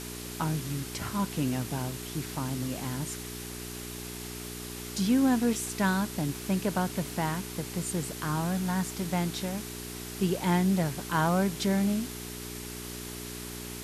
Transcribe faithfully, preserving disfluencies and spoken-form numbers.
are you talking about?" he finally asked. "Do you ever stop and think about the fact that this is our last adventure, the end of our journey?"